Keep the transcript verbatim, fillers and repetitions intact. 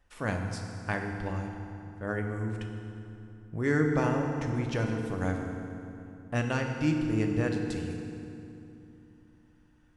"Friends," I replied, very moved. "We're bound to each other forever, and I'm deeply indebted to you."